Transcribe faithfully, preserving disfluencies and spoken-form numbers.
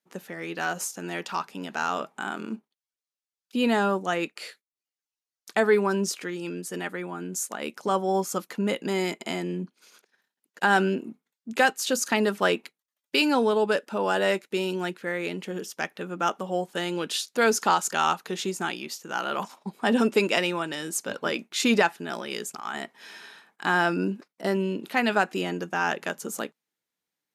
the fairy dust, and they're talking about, um, you know, like everyone's dreams and everyone's like levels of commitment, and um, Guts just kind of like being a little bit poetic, being like very introspective about the whole thing, which throws Casca off because she's not used to that at all. I don't think anyone is, but like she definitely is not. Um, and kind of at the end of that, Guts is like,